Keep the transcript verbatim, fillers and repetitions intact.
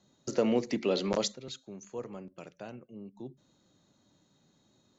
Sèries de múltiples mostres conformen per tant un cub.